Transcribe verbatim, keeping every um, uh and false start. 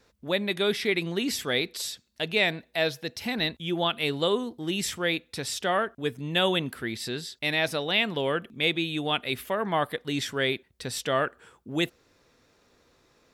When negotiating lease rates, again, as the tenant, you want a low lease rate to start with no increases. And as a landlord, maybe you want a fair market lease rate to start with